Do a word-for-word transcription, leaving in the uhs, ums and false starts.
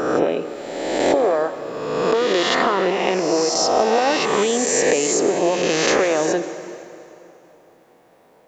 Four. Burwood Common and Woods, a large green space with walking trails and